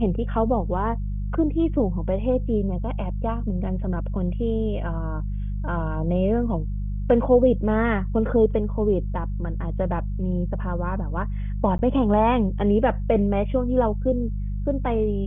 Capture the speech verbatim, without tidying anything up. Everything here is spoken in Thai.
เห็นที่เขาบอกว่าขึ้นที่สูงของประเทศจีนเนี่ยก็แอบยากเหมือนกันสำหรับคนที่เอ่อเอ่อในเรื่องของเป็นโควิดมาคนเคยเป็นโควิดแบบมันอาจจะแบบมีสภาวะแบบว่าปอดไม่แข็งแรงอันนี้แบบเป็นแม้ช่วงที่เราขึ้นขึ้นไป